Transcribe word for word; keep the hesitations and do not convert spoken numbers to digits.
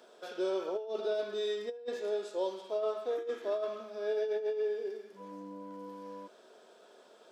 De woorden die Jezus ons gegeven heeft.